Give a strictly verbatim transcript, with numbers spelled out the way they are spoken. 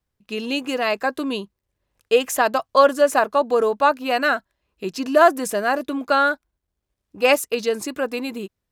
किल्लीं गिरायकां तुमी. एक सादो अर्ज सारको बरोवपाक येना हेची लज दिसना रे तुमकां? गॅस एजन्सी प्रतिनिधी